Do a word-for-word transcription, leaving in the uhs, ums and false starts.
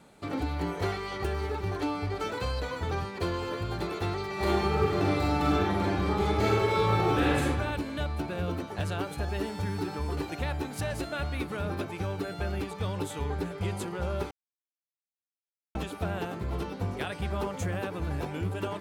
As I'm stepping through the door, the captain says it might be rough, but the old red belly's gonna soar. Gets her up just fine. Gotta keep on traveling, moving on.